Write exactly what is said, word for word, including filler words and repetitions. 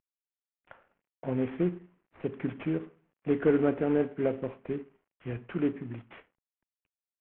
En effet, cette culture, l'école maternelle peut l'apporter, et à tous les publics.